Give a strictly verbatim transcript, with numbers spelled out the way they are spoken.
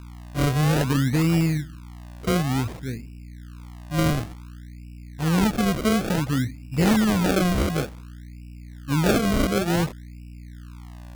as we have been doing previously. Now, I want you to see something. Down in the middle of it, and that